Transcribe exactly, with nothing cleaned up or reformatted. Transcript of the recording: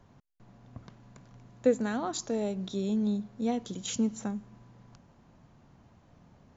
ты знала что я гений я отличница